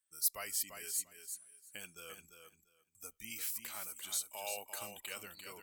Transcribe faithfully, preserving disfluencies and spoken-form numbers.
the spiciness, and the and the, the beef kind of just all come together and go